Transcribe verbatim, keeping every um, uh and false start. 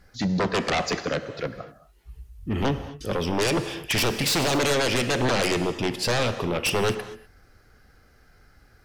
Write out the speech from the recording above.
do tej práce, ktorá je potrebná. Uh-huh, rozumiem. Čiže ty sa zameriavaš jednak na jednotlivca, ako na človek,